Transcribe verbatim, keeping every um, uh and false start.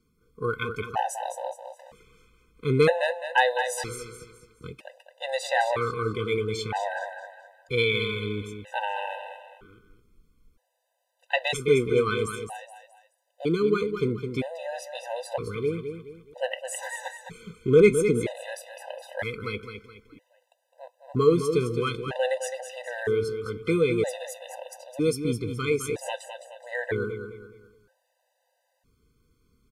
or at the class level. And then I was like in the shower or getting in the shower, and uh, I basically realized, you know what can do U S B host already? Linux. Linux can do U S B host, right? Like, like, like most of what Linux computers are doing is U S B devices.